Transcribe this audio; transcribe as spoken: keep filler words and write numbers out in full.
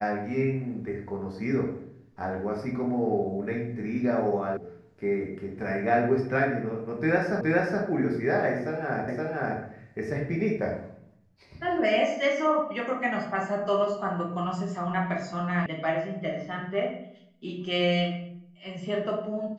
alguien desconocido, algo así como una intriga o algo que, que traiga algo extraño, ¿no? ¿No te da esa, te da esa curiosidad, esa, esa, esa espinita? Tal vez eso yo creo que nos pasa a todos cuando conoces a una persona que te parece interesante y que en cierto punto